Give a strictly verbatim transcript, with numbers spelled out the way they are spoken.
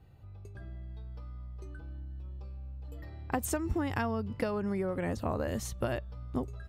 At some point I will go and reorganize all this, but oh,